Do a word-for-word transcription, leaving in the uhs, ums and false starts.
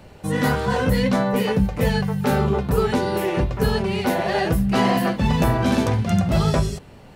يا حبيبتي في كفة وكل